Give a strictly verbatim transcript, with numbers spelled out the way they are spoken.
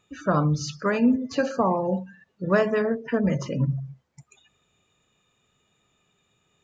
from spring to fall, weather permitting.